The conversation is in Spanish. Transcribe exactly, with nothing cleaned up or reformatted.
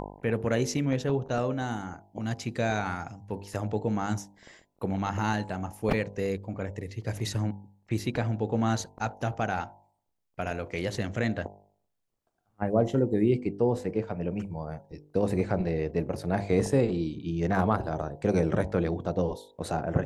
Pero por ahí sí me hubiese gustado una, una chica un po- quizás un poco más, como más alta, más fuerte, con características físicas, físicas un poco más aptas para, para lo que ella se enfrenta. Ah, igual yo lo que vi es que todos se quejan de lo mismo, eh. Eh, Todos se quejan de- del personaje ese y, y de nada más, la verdad. Creo que el resto le gusta a todos. O sea, el